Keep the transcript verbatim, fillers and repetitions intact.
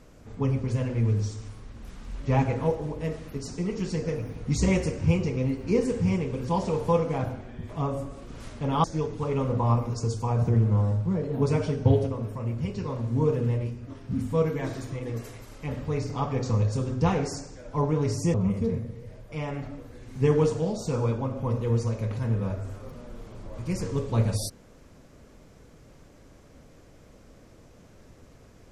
when he presented me with this jacket. Oh, and it's an interesting thing. You say it's a painting, and it is a painting, but it's also a photograph of an steel plate on the bottom that says five thirty-nine. Right, yeah. Was actually bolted on the front. He painted on wood, and then he, he photographed his painting and placed objects on it. So the dice are really sitting. Okay. And there was also, at one point, there was like a kind of a, I guess it looked like a